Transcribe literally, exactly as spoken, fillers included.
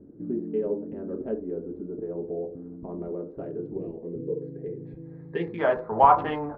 scales and arpeggios, which is available on my website as well on the books page. Thank you guys for watching.